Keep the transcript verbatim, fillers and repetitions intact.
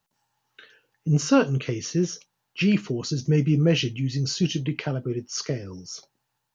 In certain cases, G-forces may be measured using suitably calibrated scales.